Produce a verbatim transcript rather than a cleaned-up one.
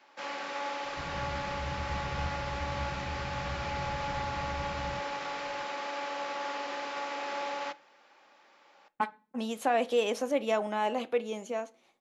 A mí, sabes que esa sería una de las experiencias